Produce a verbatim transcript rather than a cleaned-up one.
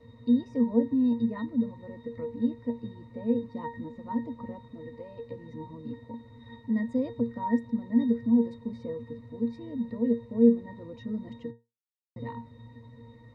І сьогодні я буду говорити про вік і те, як називати коректно людей різного віку. На цей подкаст мене надихнула дискусія у Фейсбуці, до якої мене долучили нещодавно.